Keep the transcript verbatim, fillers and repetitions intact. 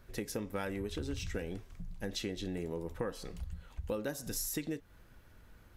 take some value, which is a string, and change the name of a person. Well, that's the signature.